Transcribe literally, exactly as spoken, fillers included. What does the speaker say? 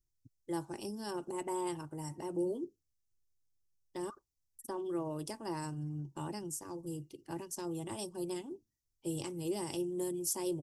là khoảng ờ, ba ba hoặc là ba bốn đó. Xong rồi chắc là ừm, ở đằng sau thì ở đằng sau giờ nó đang hơi nắng, thì anh nghĩ là em nên xây một